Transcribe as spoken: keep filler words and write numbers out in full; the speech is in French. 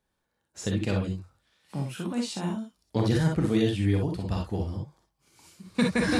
Salut Caroline. Bonjour Richard. On dirait un peu le voyage du héros, ton parcours, non ?